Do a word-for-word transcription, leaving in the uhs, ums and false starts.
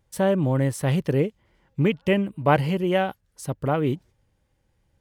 ᱥᱟᱭ ᱢᱚᱲᱮ ᱥᱟᱹᱦᱤᱛ ᱨᱮ ᱢᱤᱫᱴᱮᱱ ᱵᱟᱨᱦᱮ ᱨᱮᱭᱟᱜ ᱥᱟᱯᱲᱟᱣᱤᱡ